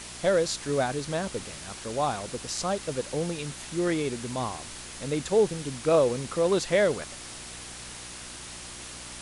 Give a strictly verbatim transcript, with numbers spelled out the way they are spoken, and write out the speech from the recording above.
Harris drew out his map again after a while, but the sight of it only infuriated the mob, and they told him to go and curl his hair with it.